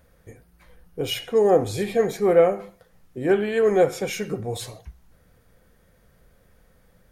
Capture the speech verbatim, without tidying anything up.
Acku am zik am tura, yal yiwen af-t acu deg lbuṣa.